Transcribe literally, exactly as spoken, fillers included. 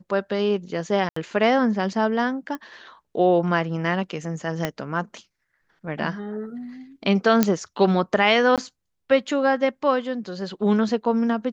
puede pedir ya sea Alfredo en salsa blanca o marinara, que es en salsa de tomate, ¿verdad? Ah, Entonces, como trae dos pechugas de pollo, entonces uno se come una